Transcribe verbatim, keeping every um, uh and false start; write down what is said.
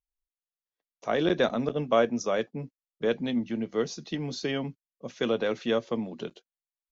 Teile der anderen beiden Seiten werden im University Museum of Philadelphia vermutet.